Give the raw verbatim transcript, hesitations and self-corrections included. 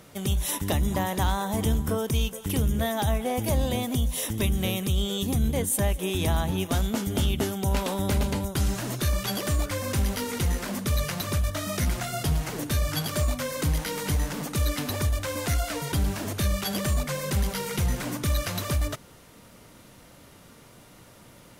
കണ്ടാലാരും കൊതിക്കുന്ന അഴകല്ലേ നീ പെണ്ണെ നീ എന്റെ സഖിയായി വന്നിടുമോ